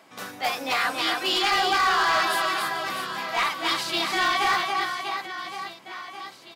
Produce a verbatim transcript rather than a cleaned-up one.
But now we realize that we should not have